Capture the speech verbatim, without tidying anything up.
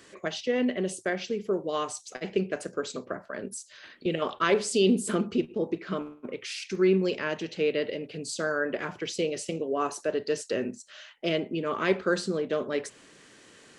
question. And especially for WASPs, I think that's a personal preference. You know, I've seen some people become extremely agitated and concerned after seeing a single WASP at a distance. And, you know, I personally don't like